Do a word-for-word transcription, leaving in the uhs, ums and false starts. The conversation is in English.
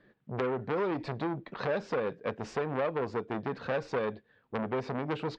their ability to do chesed at the same levels that they did chesed when the Beis Hamikdash was